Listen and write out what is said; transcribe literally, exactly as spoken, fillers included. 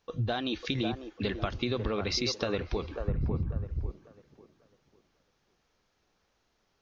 Danny Philip del Partido Progresista del Pueblo.